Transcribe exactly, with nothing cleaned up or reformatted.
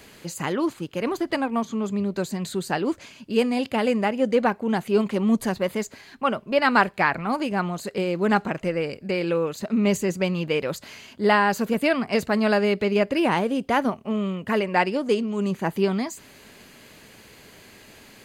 salud, y queremos detenernos unos minutos en su salud y en el calendario de vacunación que muchas veces, bueno, viene a marcar, ¿no? Digamos, eh, buena parte de, de los meses venideros. La Asociación Española de Pediatría ha editado un calendario de inmunizaciones